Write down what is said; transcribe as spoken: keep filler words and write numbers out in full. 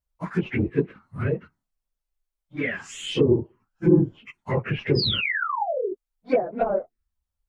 orchestrated, right? Yeah. So who's orchestrating it? Yeah, no.